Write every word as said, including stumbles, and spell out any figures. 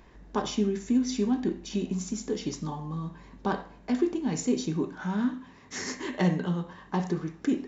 but she refused. She want to she insisted she's normal but everything I said she would !huh! and uh I have to repeat